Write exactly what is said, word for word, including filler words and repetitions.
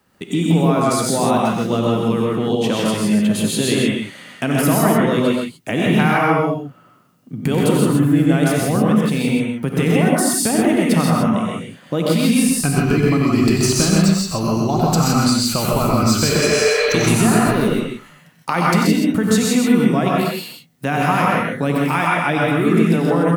equalize a squad to the level of Liverpool, Chelsea, and Manchester City. And I'm sorry, but like Eddie Howe built us a really nice Bournemouth team, but they weren't spending a ton of money. Like he's and the big money they did spend, a lot of times fell flat on his face. Exactly. I didn't particularly like that hire. Like I, I agree that there weren't